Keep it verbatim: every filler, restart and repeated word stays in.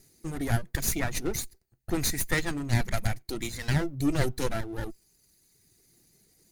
Memorial Cassià Just consisteix en una obra d'art original d'una autora o autor